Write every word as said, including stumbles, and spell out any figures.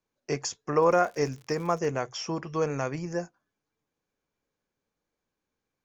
Explora el tema del absurdo en la vida.